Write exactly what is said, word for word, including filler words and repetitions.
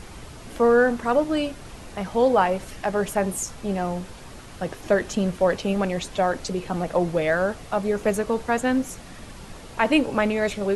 for probably my whole life, ever since, you know, like thirteen, fourteen, when you start to become like aware of your physical presence. I think my New Year's